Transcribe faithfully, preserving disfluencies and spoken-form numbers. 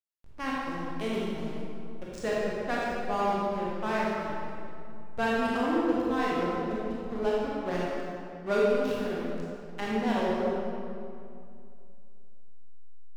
happen anything except to touch a volunteer firefighter, but he owned the title to collect rent, road insurance, and metal